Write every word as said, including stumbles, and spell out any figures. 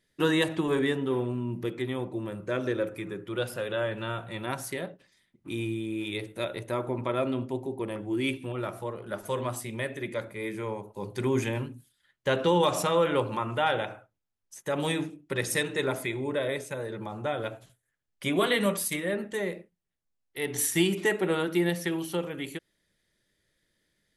otro día estuve viendo un pequeño documental de la arquitectura sagrada en, A- en Asia y esta- estaba comparando un poco con el budismo, la for- las formas simétricas que ellos construyen. Está todo basado en los mandalas. Está muy presente la figura esa del mandala, que igual en Occidente existe, pero no tiene ese uso religioso.